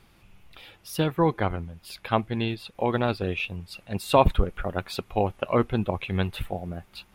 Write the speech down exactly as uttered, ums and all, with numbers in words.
Several governments, companies, organizations, and software products support the OpenDocument format.